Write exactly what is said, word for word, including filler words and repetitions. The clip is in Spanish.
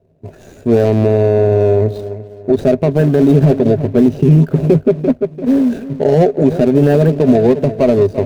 Podemos usar papel de lija como papel higiénico o usar vinagre como gotas para los ojos.